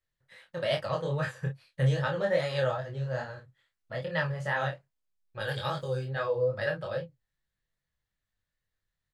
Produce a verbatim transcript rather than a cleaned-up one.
Nó bẻ cổ tôi quá. Hình như hỏi nó mới thi ai eo rồi, hình như là bảy chấm năm hay sao ấy, mà nó nhỏ hơn tôi đâu bảy tám tuổi.